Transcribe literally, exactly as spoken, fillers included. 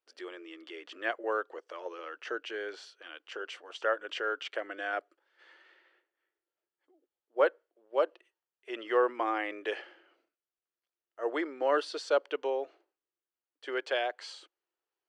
doing in the Engage network with all the other churches and a church. We're starting a church coming up. What, what in your mind, are we more susceptible to attacks